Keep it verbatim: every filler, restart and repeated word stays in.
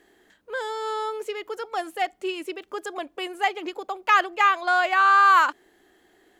มึงชีวิตกูจะเหมือนเศรษฐีชีวิตกูจะเหมือนปรินเซสอย่างที่กูต้องการทุกอย่างเลยอะ